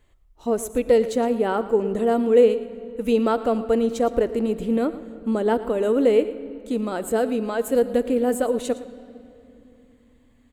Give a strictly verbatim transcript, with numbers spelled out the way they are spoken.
हॉस्पिटलच्या या गोंधळामुळे विमा कंपनीच्या प्रतिनिधीनं मला कळवलंय की माझा विमाच रद्द केला जाऊ शकतो.